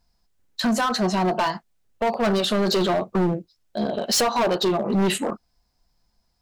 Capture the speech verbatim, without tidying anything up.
成箱成箱的搬，包括你说的这种嗯呃消耗的这种衣服，